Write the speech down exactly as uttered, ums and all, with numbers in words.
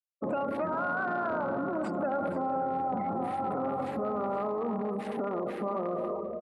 Mustafa, Mustafa, Mustafa.